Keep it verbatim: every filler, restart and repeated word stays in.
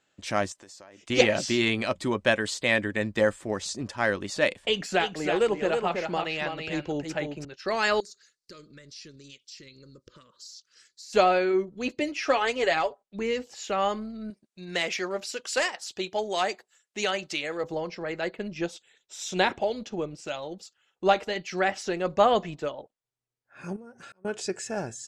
franchise this idea yes. being up to a better standard and therefore entirely safe. Exactly. exactly. A little bit a little of hush money and the people, and the people taking the trials. Don't mention the itching and the pus. So we've been trying it out with some measure of success. People like the idea of lingerie they can just snap onto themselves like they're dressing a Barbie doll. How much, how much success?